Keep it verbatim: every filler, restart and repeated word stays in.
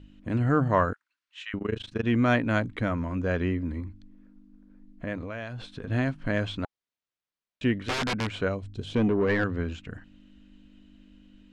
In her heart she wished that he might not come on that evening. At last, at half past nine, she exerted herself to send away her visitor.